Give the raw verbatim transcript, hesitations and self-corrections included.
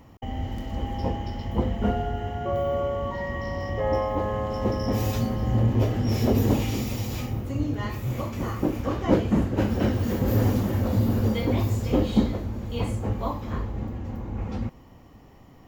The next station is Oka.